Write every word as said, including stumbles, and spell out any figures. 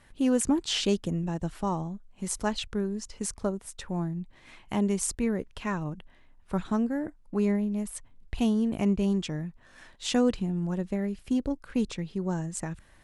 He was much shaken by the fall, his flesh bruised, his clothes torn, and his spirit cowed, for hunger, weariness, pain, and danger showed him what a very feeble creature he was after.